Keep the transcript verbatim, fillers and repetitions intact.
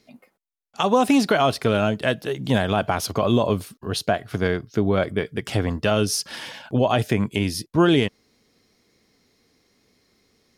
think? Uh, well, I think it's a great article, and I, I, you know, like Bas, I've got a lot of respect for the the work that, that Kevin does. What I think is brilliant